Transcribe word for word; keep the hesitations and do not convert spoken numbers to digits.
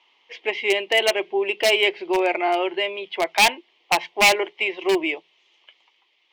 expresidente de la República y exgobernador de Michoacán, Pascual Ortiz Rubio.